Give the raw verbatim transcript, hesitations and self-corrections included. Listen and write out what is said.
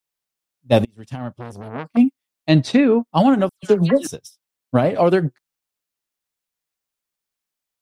that these retirement plans are working. And two, I want to know if they're risks, right? Are there